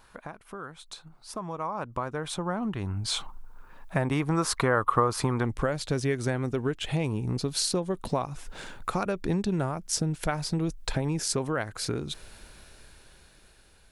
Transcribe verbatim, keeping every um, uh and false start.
at first somewhat awed by their surroundings, and even the Scarecrow seemed impressed as he examined the rich hangings of silver cloth, caught up into knots and fastened with tiny silver axes.